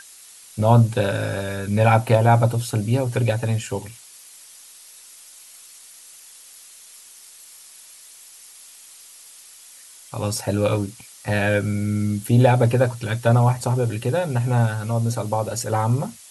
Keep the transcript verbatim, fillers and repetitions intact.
نقعد آه، نلعب كده لعبة تفصل بيها وترجع تاني الشغل. خلاص، حلو قوي. آم، في لعبة كده كنت لعبتها أنا وواحد صاحبي قبل كده، إن إحنا هنقعد نسأل بعض أسئلة عامة.